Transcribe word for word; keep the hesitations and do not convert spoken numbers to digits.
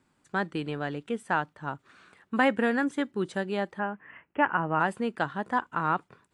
देने वाले के साथ था। भाई ब्रनम से पूछा गया था, क्या आवाज ने कहा था आप